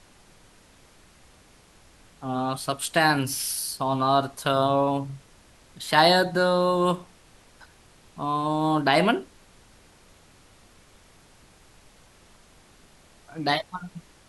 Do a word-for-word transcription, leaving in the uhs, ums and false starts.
Substance on earth, शायद diamond. Diamond.